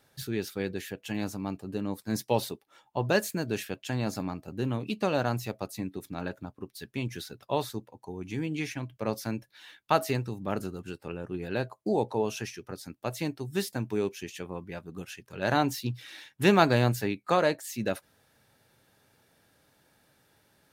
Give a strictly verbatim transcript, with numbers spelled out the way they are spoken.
opisuje swoje doświadczenia z amantadyną w ten sposób. Obecne doświadczenia z amantadyną i tolerancja pacjentów na lek na próbce pięciuset osób, około dziewięćdziesiąt procent pacjentów bardzo dobrze toleruje lek, u około sześć procent pacjentów występują przejściowe objawy gorszej tolerancji, wymagającej korekcji dawki